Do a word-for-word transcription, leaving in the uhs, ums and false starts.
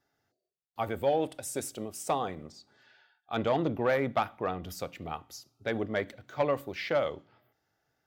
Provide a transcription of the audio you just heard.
I've evolved a system of signs, and on the grey background of such maps, they would make a colourful show.